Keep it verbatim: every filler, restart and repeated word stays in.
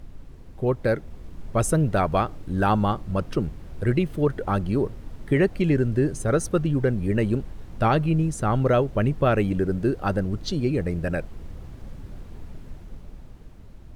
Quarter, பசங் தாவா, லாமா மற்றும் ரிடிஃபோர்ட் ஆகியோர் கிழக்கிலிருந்து சரஸ்வதியுடன் இணையும் தாகினி சாம்ராவ் பனிப்பாறையிலிருந்து அதன் உச்சியை அடைந்தனர்.